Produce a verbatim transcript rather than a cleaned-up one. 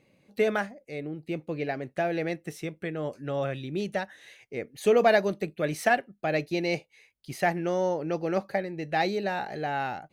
Temas en un tiempo que lamentablemente siempre no- nos limita. Eh, solo para contextualizar, para quienes quizás no, no conozcan en detalle la, la-